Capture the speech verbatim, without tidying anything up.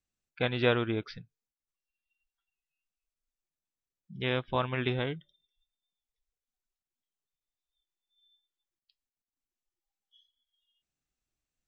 Cannizzaro reaction. यह formaldehyde